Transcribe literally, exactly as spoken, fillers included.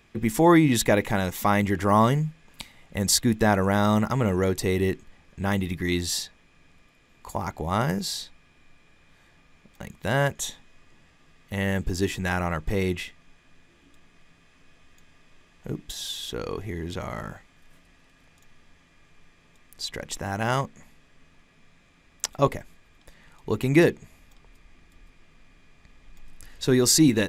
Before, you just got to kind of find your drawing and scoot that around. I'm going to rotate it ninety degrees clockwise, like that, and position that on our page. Oops, so here's our, stretch that out. Okay, looking good. So you'll see that